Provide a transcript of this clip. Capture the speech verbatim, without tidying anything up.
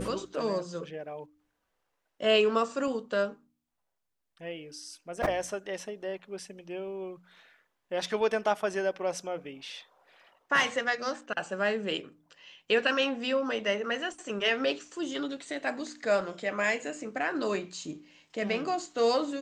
gostoso. Fruta, né, no geral. É, em uma fruta. É isso. Mas é essa, essa ideia que você me deu. Eu acho que eu vou tentar fazer da próxima vez. Pai, você vai gostar, você vai ver. Eu também vi uma ideia, mas assim, é meio que fugindo do que você tá buscando, que é mais assim, pra noite, que é bem Hum. gostoso